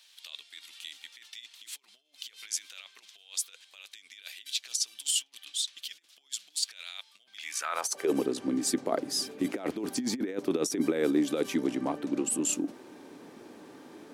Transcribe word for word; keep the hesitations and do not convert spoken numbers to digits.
deputado Pedro Kemp, P T, informou que apresentará proposta para atender a reivindicação dos surdos e que depois buscará mobilizar as câmaras municipais. Ricardo Ortiz, direto da Assembleia Legislativa de Mato Grosso do Sul.